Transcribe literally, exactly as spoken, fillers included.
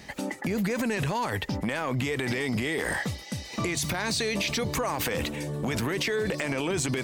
You've given it heart. Now get it in gear. It's Passage to Profit with Richard and Elizabeth